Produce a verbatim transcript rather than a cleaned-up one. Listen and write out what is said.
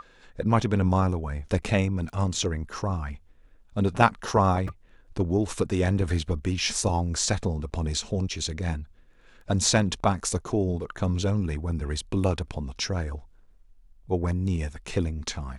It might have been a mile away. There came an answering cry, and at that cry the wolf at the end of his babiche thong settled upon his haunches again, and sent back the call that comes only when there is blood upon the trail, or when near the killing time.